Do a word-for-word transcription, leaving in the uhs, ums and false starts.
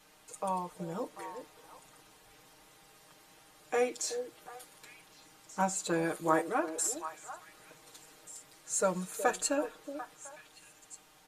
of milk, eight Asda White Wraps, some feta,